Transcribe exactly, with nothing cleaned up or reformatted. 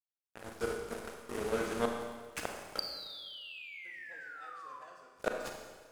And the theologian